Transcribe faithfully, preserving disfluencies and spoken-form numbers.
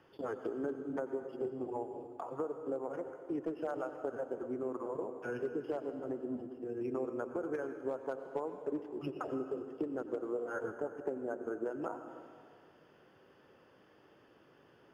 እነዚህ ነገሮች ደግሞ አቨር ለማድረግ የተሻለ አስተዳደር ቢኖር ኖሮ የተሻለ ማኔጅመንት ይኖር ነበር። ቢያንስ ባሳስበው ሪስክ ሊቀንስ ይችል ነበር ከፍተኛ ደረጃና